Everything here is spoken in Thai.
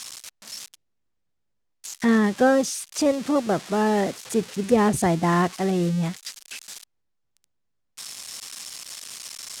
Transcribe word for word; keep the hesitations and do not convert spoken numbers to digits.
อ่าก็เช่นพวกแบบว่าจิตวิทยาสายดาร์กอะไรอย่างเงี้ย